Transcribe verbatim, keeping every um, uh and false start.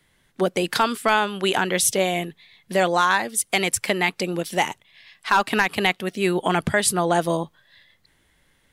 what they come from. We understand their lives, and it's connecting with that. How can I connect with you on a personal level